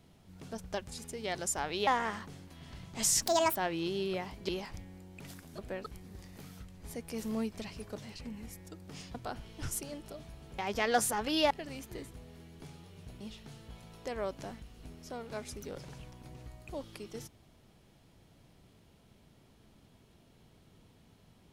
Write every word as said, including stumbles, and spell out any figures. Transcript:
Los Starchiches ya lo sabía. Es que ya lo sabía. Ya. Pero sé que es muy trágico ver en esto. Papá, lo siento. Ya, ya lo sabía. Perdiste. Derrota. Salgarse y llorar. Ok, des